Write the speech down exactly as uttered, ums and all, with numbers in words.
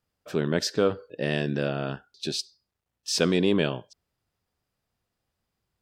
if you're in Mexico, and uh, just send me an email.